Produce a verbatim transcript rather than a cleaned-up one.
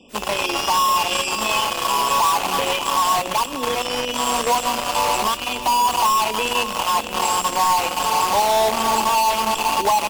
Vì tài nghe bạn bè hỏi đánh liên quân, nay ta phải đi học rồi ôm hơn quanh